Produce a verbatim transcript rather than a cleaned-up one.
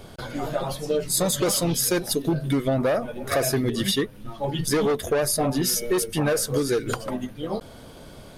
cent soixante-sept route de Vendat, tracé modifié, zéro trois, cent dix Espinasse-Vozelle.